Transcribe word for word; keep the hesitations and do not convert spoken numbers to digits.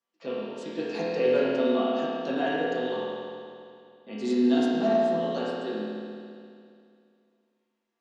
كو فكرة حتى عبادة الله، حتى معرفة الله، يعني تجد الناس ما يعرفون الله عز وجل.